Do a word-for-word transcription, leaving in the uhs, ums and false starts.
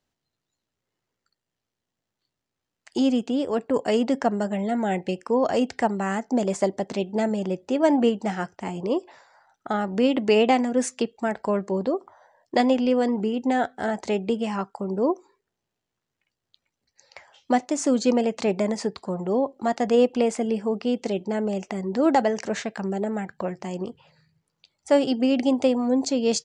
ಈ ರೀತಿ ಒಟ್ಟು ಐದು ಕಂಬಗಳನ್ನ ಮಾಡಬೇಕು. ಐದು ಕಂಬ ಆದಮೇಲೆ ಸ್ವಲ್ಪ ಥ್ರೆಡ್ನ ಮೇಲೆತ್ತಿ ಒಂದು ಬೀಡನ್ನ ಹಾಕ್ತಾಯಿನಿ. ಬೀಡ್ ಬೇಡ ಅನ್ನೋರು ಸ್ಕಿಪ್ ಮಾಡ್ಕೊಳ್ಬೋದು. ನಾನಿಲ್ಲಿ ಒಂದು ಬೀಡನ್ನ ಥ್ರೆಡ್ಡಿಗೆ ಹಾಕ್ಕೊಂಡು ಮತ್ತೆ ಸೂಜಿ ಮೇಲೆ ಥ್ರೆಡ್ಡನ್ನು ಸುತ್ತಕೊಂಡು ಮತ್ತು ಅದೇ ಪ್ಲೇಸಲ್ಲಿ ಹೋಗಿ ಥ್ರೆಡ್ನ ಮೇಲೆ ತಂದು ಡಬಲ್ ಕ್ರೋಶೆ ಕಂಬನ ಮಾಡ್ಕೊಳ್ತಾಯಿನಿ. ಸೊ ಈ ಬೀಡ್ಗಿಂತ ಮುಂಚೆ ಎಷ್ಟು